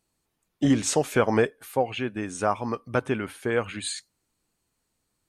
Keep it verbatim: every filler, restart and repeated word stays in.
Ils s'enfermaient, forgeaient des armes, battaient le fer jusqu'